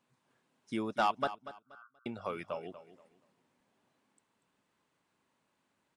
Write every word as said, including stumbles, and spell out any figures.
要搭乜嘢先去到